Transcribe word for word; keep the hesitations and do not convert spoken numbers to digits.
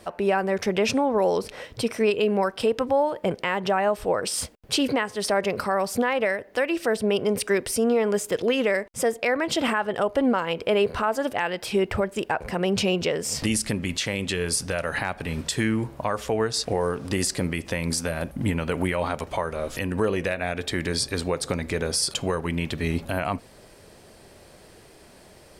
beyond their traditional roles to create a more capable and agile force. Chief Master Sergeant Carl Snyder, thirty-first Maintenance Group Senior Enlisted Leader, says airmen should have an open mind and a positive attitude towards the upcoming changes. These can be changes that are happening to our force, or these can be things that, you know, that we all have a part of. And really that attitude is, is what's going to get us to where we need to be. Uh, I'm